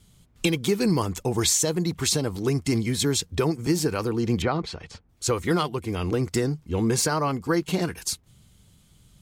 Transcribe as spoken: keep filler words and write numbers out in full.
In a given month, over seventy percent of LinkedIn users don't visit other leading job sites. So if you're not looking on LinkedIn, you'll miss out on great candidates